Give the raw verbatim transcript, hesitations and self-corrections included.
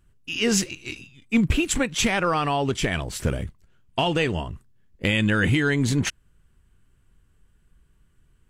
is impeachment chatter on all the channels today, all day long. And there are hearings and